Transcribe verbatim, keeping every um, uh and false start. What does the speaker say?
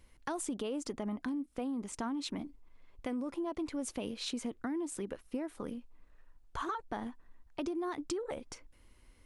Elsie gazed at them in unfeigned astonishment. Then looking up into his face, she said earnestly but fearfully, "Papa, I did not do it."